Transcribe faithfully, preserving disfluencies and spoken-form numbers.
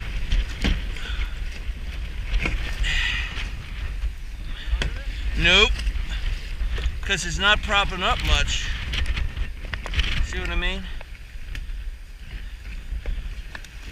Nope, because it's not propping up much. See what I mean?